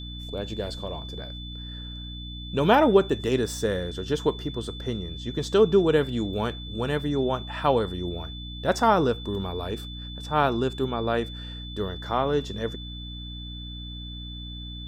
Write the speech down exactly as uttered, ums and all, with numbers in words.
Glad you guys caught on to that. No matter what the data says or just what people's opinions, you can still do whatever you want, whenever you want, however you want. That's how I lived through my life. That's how I lived through my life during college and every